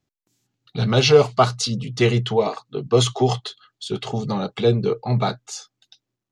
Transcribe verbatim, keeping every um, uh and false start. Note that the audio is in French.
La majeure partie du territoire de Bozkurt se trouve dans la plaine de Hambat.